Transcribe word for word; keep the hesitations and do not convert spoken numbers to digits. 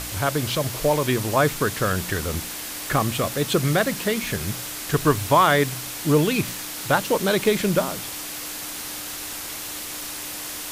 having some quality of life returned to them comes up. It's a medication to provide relief. That's what medication does.